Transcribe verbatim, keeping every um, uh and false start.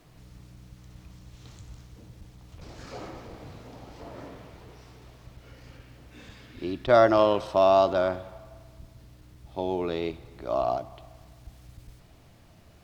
Eternal Father, Holy God,